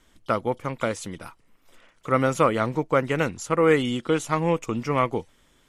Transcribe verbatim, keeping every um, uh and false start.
있다고 평가했습니다. 그러면서 양국 관계는 서로의 이익을 상호 존중하고